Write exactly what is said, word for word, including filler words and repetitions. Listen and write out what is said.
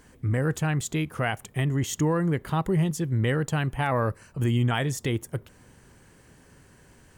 maritime statecraft and restoring the comprehensive maritime power of the United States.